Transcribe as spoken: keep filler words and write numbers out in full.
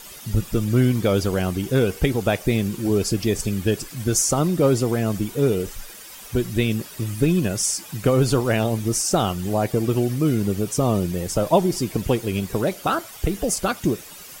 that the moon goes around the Earth. People back then were suggesting that the sun goes around the Earth, but then Venus goes around the sun like a little moon of its own there. So obviously completely incorrect, but people stuck to it.